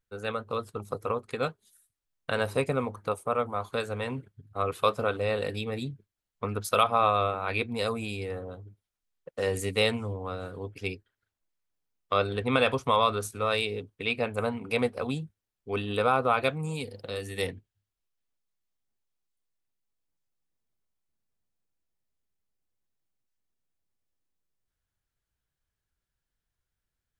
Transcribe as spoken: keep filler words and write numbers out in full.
زي ما انت قلت بالفترات كده. انا فاكر لما كنت بتفرج مع اخويا زمان على الفتره اللي هي القديمه دي، كنت بصراحه عاجبني قوي آه، زيدان و- وبيليه. هو الاتنين ما لعبوش مع بعض، بس اللي هو ايه، بيليه كان زمان جامد قوي، واللي بعده عجبني آه، زيدان.